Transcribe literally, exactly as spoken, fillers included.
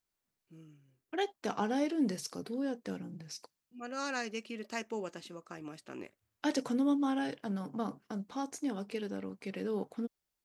うん。あれって洗えるんですか？どうやって洗うんですか？丸洗いできるタイプを私は買いましたね。あ、じゃ、このまま洗えあの、まあ、あの、パーツには分けるだろうけれど、この